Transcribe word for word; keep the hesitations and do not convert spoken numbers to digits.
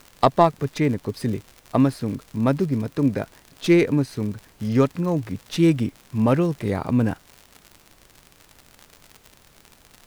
ꯑꯄꯥꯛꯄ ꯆꯦꯅ ꯀꯨꯞꯁꯤꯜꯂꯤ ꯑꯃꯁꯨꯡ ꯃꯗꯨꯒꯤ ꯃꯇꯨꯡꯗ ꯆꯦ ꯑꯃꯁꯨꯡ ꯌꯣꯠꯉꯧꯒꯤ ꯆꯦꯒꯤ ꯃꯔꯣꯜ ꯀꯌꯥ ꯑꯃꯅ